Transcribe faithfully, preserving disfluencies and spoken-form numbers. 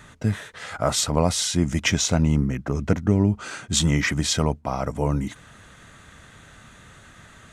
chtech a s vlasy vyčesanými do drdolu, z nějž viselo pár volných